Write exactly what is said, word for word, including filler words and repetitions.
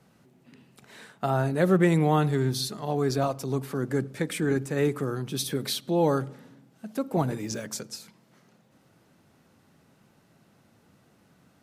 Uh, never being one who's always out to look for a good picture to take or just to explore, I took one of these exits.